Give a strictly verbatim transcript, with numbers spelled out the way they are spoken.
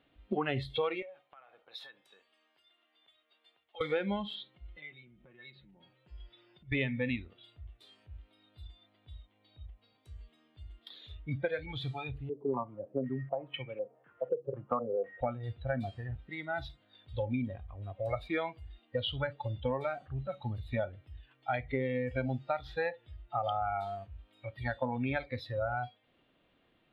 Una historia para el presente. Hoy vemos el imperialismo. Bienvenidos. Imperialismo se puede definir como la dominación de un país sobre otros territorios de los cuales extrae materias primas, domina a una población y a su vez controla rutas comerciales. Hay que remontarse a la práctica colonial que se da